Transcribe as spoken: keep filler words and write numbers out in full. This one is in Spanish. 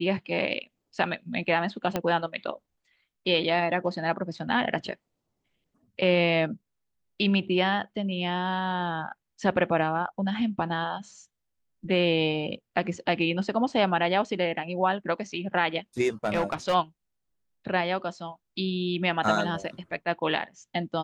tías que, o sea, me, me quedaba en su casa cuidándome y todo. Y ella era cocinera profesional, era chef. Eh, y mi tía tenía, o sea, preparaba unas empanadas de, aquí, aquí no sé cómo se llamará allá o si le dirán igual, creo que sí, raya, Sí, eh, o empanadas. cazón, raya o cazón. Y mi mamá también Ah, las hace no. espectaculares.